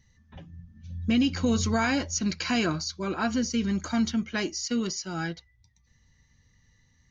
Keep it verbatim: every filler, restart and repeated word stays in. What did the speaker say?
Many cause riots and chaos, while others even contemplate suicide.